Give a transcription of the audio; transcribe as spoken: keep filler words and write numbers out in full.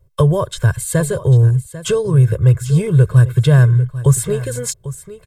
A watch that says it all, jewelry that makes you look like the gem, or sneakers and or sneakers.